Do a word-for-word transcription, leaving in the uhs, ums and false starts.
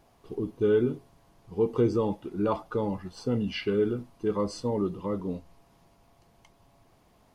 L'autel représente l'archange Saint Michel terrassant le dragon.